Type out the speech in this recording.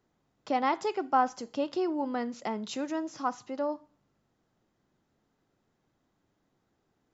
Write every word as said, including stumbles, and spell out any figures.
Can I take a bus to K K Women's and Children's Hospital?